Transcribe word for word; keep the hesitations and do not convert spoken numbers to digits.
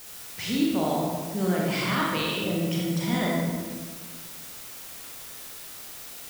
people who are like happy and content